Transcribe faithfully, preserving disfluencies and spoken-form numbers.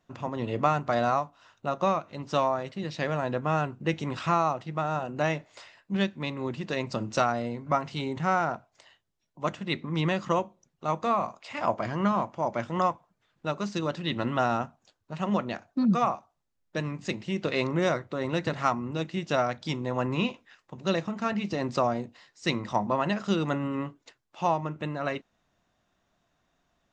พอมาอยู่ในบ้านไปแล้วเราก็ enjoy ที่จะใช้เวลาในบ้านได้กินข้าวที่บ้านได้เลือกเมนูที่ตัวเองสนใจบางทีถ้าวัตถุดิบมีไม่ครบเราก็แค่ออกไปข้างนอกพอออกไปข้างนอกเราก็ซื้อวัตถุดิบนั้นมาแล้วทั้งหมดเนี่ยก็อืมเป็นสิ่งที่ตัวเองเลือกตัวเองเลือกจะทำเลือกที่จะกินในวันนี้ผมก็เลยค่อนข้างที่จะ enjoy สิ่งของประมาณเนี้ยคือมันพอมันเป็นอะไร